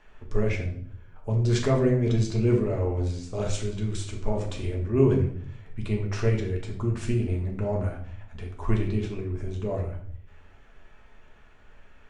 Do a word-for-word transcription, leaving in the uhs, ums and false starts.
oppression. On discovering that his deliverer was thus reduced to poverty and ruin, he became a traitor to good feeling and honor, and had quitted Italy with his daughter.